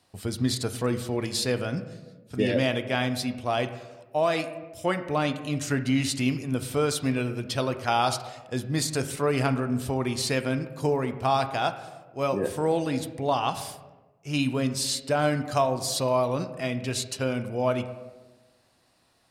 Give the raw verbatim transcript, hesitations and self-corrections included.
as Mister three forty-seven for the yeah. amount of games he played. I point blank introduced him in the first minute of the telecast as Mister three forty-seven, Corey Parker. Well, yeah. for all his bluff, he went stone cold silent and just turned white.